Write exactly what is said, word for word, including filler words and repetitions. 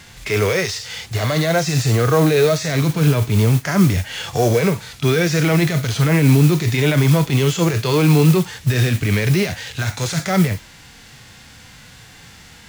que lo es. Ya mañana si el señor Robledo hace algo, pues la opinión cambia. O bueno, tú debes ser la única persona en el mundo que tiene la misma opinión sobre todo el mundo desde el primer día. Las cosas cambian.